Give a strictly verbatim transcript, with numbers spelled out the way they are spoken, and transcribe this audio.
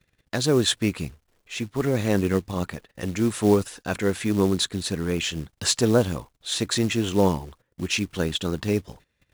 As I was speaking, she put her hand in her pocket and drew forth, after a few moments' consideration, a stiletto six inches long, which she placed on the table.